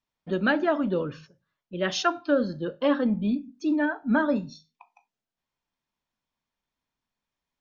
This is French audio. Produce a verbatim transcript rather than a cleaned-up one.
de Maya Rudolph et la chanteuse de R and B Teena Marie.